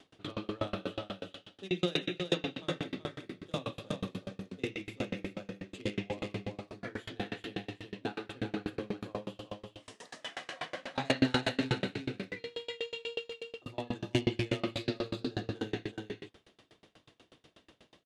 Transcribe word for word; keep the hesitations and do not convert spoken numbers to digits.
Things like double concrete, concrete, dog fight, baby fight, jaywalking, walking, purse snatching, not returning my phone calls. I had not had any feeling of all the D V Rs that night.